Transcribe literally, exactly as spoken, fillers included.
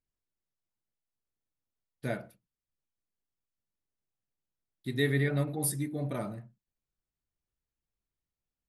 Certo. Que deveria não conseguir comprar, né?